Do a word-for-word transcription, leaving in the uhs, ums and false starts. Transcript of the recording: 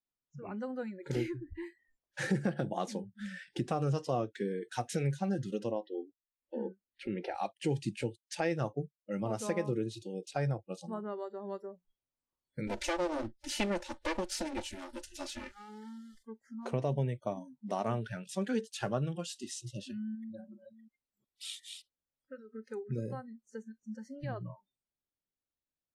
좀 안정적인 느낌. 맞아. 기타는 살짝 그 같은 칸을 누르더라도 어, 음. 좀 이렇게 앞쪽 뒤쪽 차이 나고 얼마나 맞아. 세게 누르는지도 차이 나고 그러잖아. 맞아 맞아 맞아. 근데 피아노는 힘을 다 빼고 치는 게 중요하거든 사실. 아 그렇구나. 그러다 보니까 나랑 그냥 성격이 잘 맞는 걸 수도 있어 사실. 음. 그냥. 그래도 그렇게 오래 썼다니 네. 진짜, 진짜 신기하다. 음.